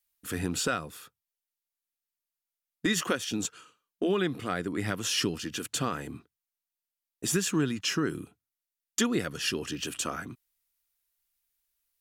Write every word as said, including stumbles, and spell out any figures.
for himself. These questions all imply that we have a shortage of time. Is this really true? Do we have a shortage of time?